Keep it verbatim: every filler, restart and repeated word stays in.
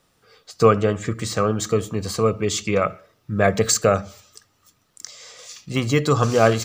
तो nine fifty seven में इसका उसने तस्वर पेश किया मैट्रिक्स का। जी ये तो हमने आज